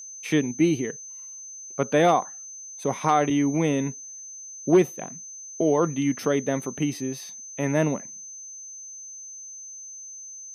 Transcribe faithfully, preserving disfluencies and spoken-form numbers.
shouldn't be here, but they are. So how do you win with them? Or do you trade them for pieces and then win?